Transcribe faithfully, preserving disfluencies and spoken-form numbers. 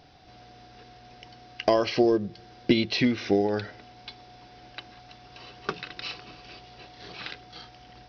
R four B two four.